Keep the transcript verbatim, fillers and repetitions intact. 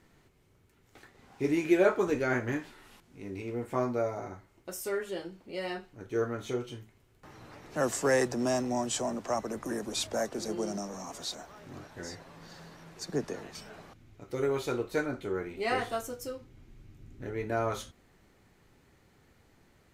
He didn't give up on the guy, man. And he even found a... A surgeon, yeah. A German surgeon. They're afraid the men won't show him the proper degree of respect as they would another officer. Okay. It's a good theory. I thought he was a lieutenant already. Yeah, I thought so too. Maybe now it's